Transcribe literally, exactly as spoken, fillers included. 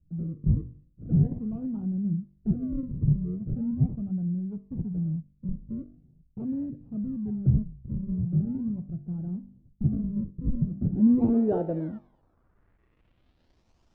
ಸುಲೈಮಾನನು ಸಿಂಹಾಸನವನ್ನು ಒಪ್ಪಿಸಿದನು ಮತ್ತು ಅಮೀರ್ ಹಬೀಬುಲ್ಲಾ ಎನ್ನುವ ಪ್ರಕಾರ ಅನುಯಾಯಿಯಾದನು.